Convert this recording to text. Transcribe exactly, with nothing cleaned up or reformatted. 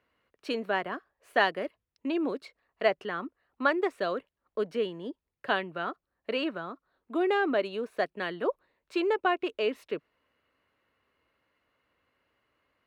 ఛింద్వారా, సాగర్, నీముచ్, రత్లాం, మందసౌర్, ఉజ్జయిని, ఖాండ్వా, రేవా, గుణ మరియు సత్నాల్లో చిన్నపాటి air strip.